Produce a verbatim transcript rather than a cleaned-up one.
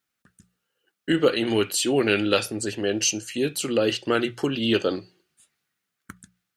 Über Emotionen lassen sich Menschen viel zu leicht manipulieren.